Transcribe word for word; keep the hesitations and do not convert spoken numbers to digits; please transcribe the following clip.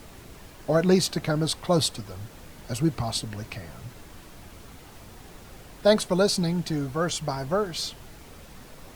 or at least to come as close to them as we possibly can. Thanks for listening to Verse by Verse.